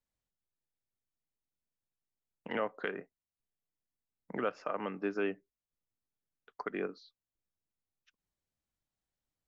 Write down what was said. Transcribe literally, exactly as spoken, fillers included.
Ok. Engraçado, mano. Diz aí. Tô curioso.